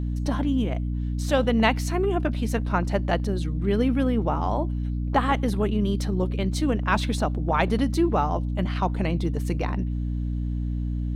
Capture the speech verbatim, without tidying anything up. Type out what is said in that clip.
study it. So the next time you have a piece of content that does really, really well, that is what you need to look into and ask yourself, why did it do well and how can I do this again?